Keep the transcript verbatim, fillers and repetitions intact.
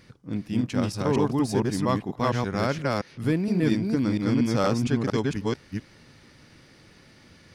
În timp ce astrologul se plimba cu pași rari, venind din când în când să arunce câte o privire